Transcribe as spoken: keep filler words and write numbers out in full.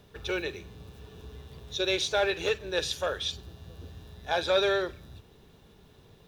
opportunity. So they started hitting this first. As other